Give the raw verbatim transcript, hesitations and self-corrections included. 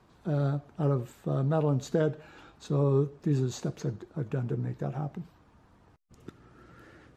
uh, out of uh, metal instead. So these are the steps I've, I've done to make that happen.